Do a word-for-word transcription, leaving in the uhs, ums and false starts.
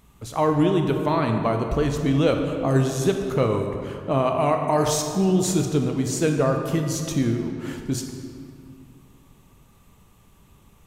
are really defined by the place we live, our zip code, uh, our, our school system that we send our kids to. This